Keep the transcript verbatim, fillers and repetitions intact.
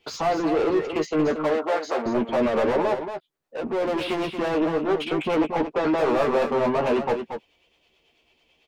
Sadece elit kesimde kalacaksa bu uçan arabalar, e, böyle bir şeye ihtiyacımız yok çünkü helikopterler var, zaten onlar helikopter